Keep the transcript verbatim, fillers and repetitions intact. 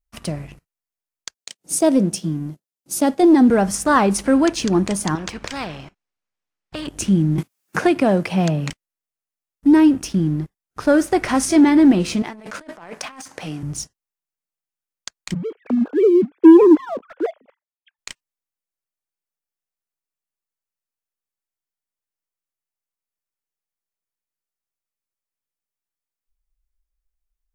After. seventeen. Set the number of slides for which you want the sound to play. eighteen. Click OK. nineteen. Close the custom animation and the clip art task panes.